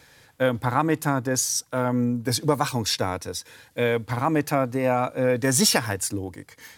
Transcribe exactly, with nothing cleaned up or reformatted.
äh, Parameter des, ähm, des Überwachungsstaates, äh, Parameter der, äh, der Sicherheitslogik.